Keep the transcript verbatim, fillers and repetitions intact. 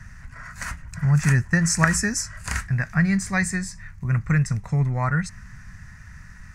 I want you to thin slices, and the onion slices we're going to put in some cold water.